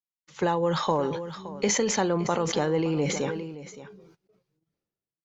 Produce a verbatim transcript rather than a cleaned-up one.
Flower Hall es el salón parroquial de la iglesia.